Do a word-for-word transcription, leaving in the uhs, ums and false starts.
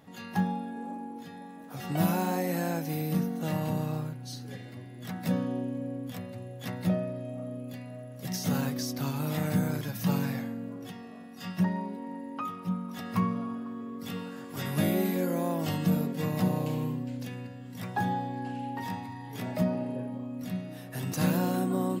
of my heavy thoughts. It's like start a fire when we're on the boat, and I'm on